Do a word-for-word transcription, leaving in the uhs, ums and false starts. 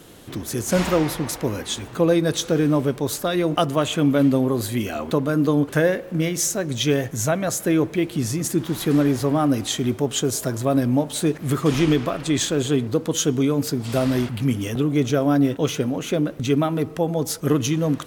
Centra usług społecznych. Kolejne cztery nowe powstają, a dwa się będą rozwijały. To będą te miejsca, gdzie zamiast tej opieki zinstytucjonalizowanej, czyli poprzez tak zwane mopsy, wychodzimy bardziej szerzej do potrzebujących w danej gminie. Drugie działanie osiem osiem, gdzie mamy pomoc rodzinom,